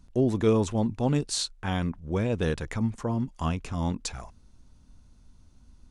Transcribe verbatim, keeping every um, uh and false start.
All the girls want bonnets, and where they're to come from I can't tell.